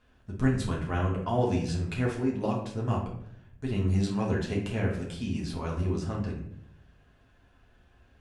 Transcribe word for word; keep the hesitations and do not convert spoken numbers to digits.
The prince went round all these and carefully locked them up, bidding his mother take care of the keys while he was hunting.